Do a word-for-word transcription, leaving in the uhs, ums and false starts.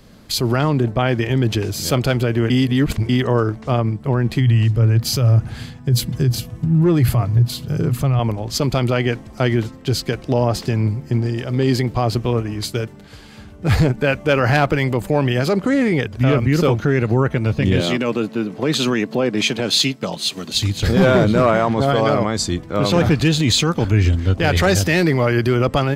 surrounded by the images. Yeah. Sometimes I do it E D or um, or in two D, but it's uh, it's it's really fun. It's uh, phenomenal. Sometimes I get I get just get lost in in the amazing possibilities that that that are happening before me as I'm creating it. You um, have beautiful so, creative work, and the thing yeah. is, you know, the, the places where you play, they should have seat belts where the seats are. Yeah, no, I almost no, fell out of my seat. Um, it's like the Disney Circle Vision. That yeah, try had. standing while you do it up on it.